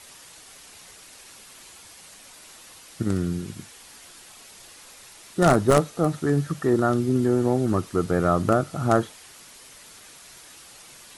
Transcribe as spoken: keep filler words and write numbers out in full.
Hmm. Ya Just Dance benim çok eğlendiğim bir oyun olmamakla beraber her